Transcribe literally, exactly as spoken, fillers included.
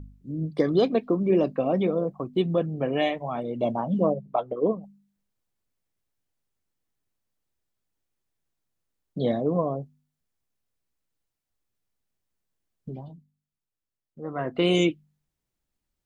Ừm, cảm giác nó cũng như là cỡ như ở Hồ Chí Minh mà ra ngoài Đà Nẵng thôi, bằng nửa. Dạ đúng rồi. Đó. Nhưng mà cái